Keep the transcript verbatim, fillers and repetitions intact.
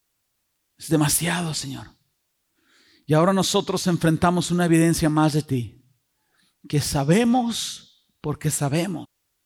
Es demasiado, Señor. Y ahora nosotros enfrentamos una evidencia más de ti, que sabemos porque sabemos